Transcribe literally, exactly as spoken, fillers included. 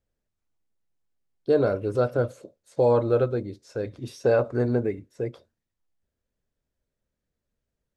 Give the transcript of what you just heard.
Genelde zaten fu- fuarlara da gitsek, iş seyahatlerine de gitsek